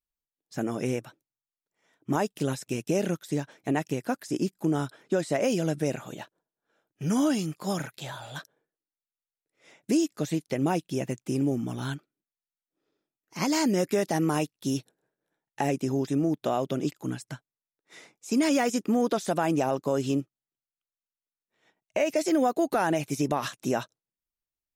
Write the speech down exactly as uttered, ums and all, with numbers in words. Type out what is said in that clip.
sanoo Eeva. Maikki laskee kerroksia ja näkee kaksi ikkunaa, joissa ei ole verhoja. Noin korkealla. Viikko sitten Maikki jätettiin mummolaan. Älä mökötä, Maikki, äiti huusi muuttoauton ikkunasta. Sinä jäisit muutossa vain jalkoihin. Eikä sinua kukaan ehtisi vahtia,